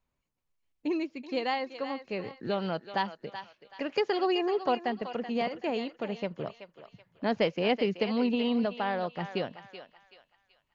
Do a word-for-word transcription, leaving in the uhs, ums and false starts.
y ni siquiera es como que lo notaste. Creo que es algo bien importante porque ya desde ahí, por ejemplo, no sé, si ella se viste muy lindo para la ocasión